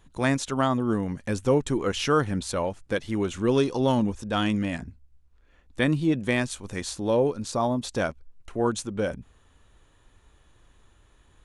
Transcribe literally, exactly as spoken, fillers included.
glanced around the room as though to assure himself that he was really alone with the dying man. Then he advanced with a slow and solemn step towards the bed.